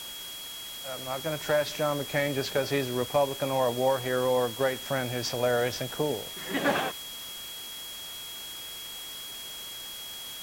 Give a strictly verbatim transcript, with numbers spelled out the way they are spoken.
I'm not going to trash John McCain just because he's a Republican or a war hero or a great friend who's hilarious and cool.